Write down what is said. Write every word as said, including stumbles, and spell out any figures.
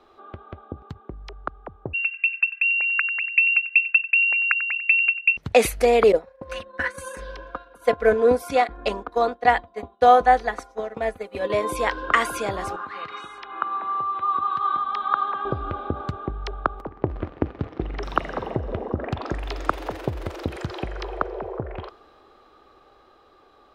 Estereotipas. Se pronuncia en contra de todas las formas de violencia hacia las mujeres.